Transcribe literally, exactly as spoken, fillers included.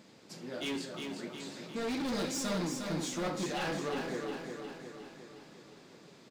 Yeah, easy, easy, easy. Yeah, even in like some constructed aggro